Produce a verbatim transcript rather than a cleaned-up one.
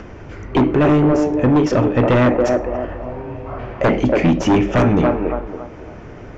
It blends a mix of debt and equity funding.